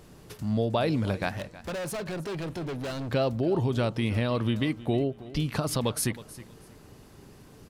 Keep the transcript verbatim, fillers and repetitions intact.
Mobile में लगा है। पर ऐसा करते करते दिव्यांका बोर हो जाती हैं और विवेक को तीखा सबक सिख